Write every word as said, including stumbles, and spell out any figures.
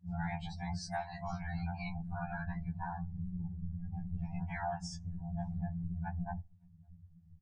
Very interesting stuff on a game photo that you have. The endurance.